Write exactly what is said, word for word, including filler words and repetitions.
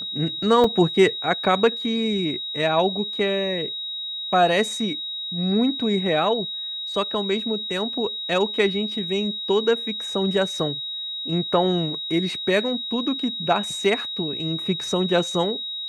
N- Não, porque acaba que é algo que é, parece muito irreal, só que ao mesmo tempo é o que a gente vê em toda ficção de ação. Então, eles pegam tudo que dá certo em ficção de ação